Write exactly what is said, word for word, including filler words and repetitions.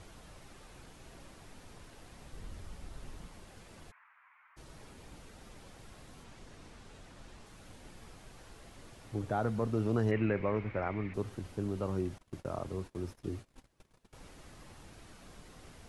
وانت عارف برضه جونا هيل برضه كان عامل دور في الفيلم ده رهيب، بتاع دور فلسطين.